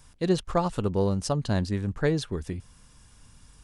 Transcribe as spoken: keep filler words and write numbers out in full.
It is profitable and sometimes even praiseworthy.